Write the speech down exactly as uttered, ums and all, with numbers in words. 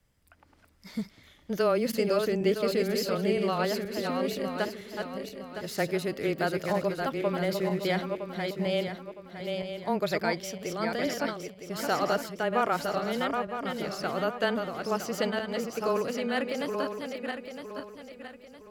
No tuo justiin tuo syntikysymys on niin laaja kysymys, että, että jos sä kysyt ylipäätään, että onko tappaminen syntiä, niin, niin onko se kaikissa tilanteissa, jos sä otat, tai varastaminen, jos sä otat tämän klassisen nettikouluesimerkin, että